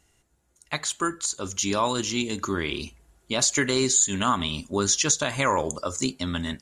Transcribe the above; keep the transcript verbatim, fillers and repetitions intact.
Experts of geology agree: yesterday's tsunami was just a herald of the imminent